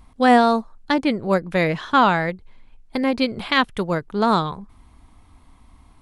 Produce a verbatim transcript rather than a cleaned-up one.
Well, I didn't work very hard, and I didn't have to work long.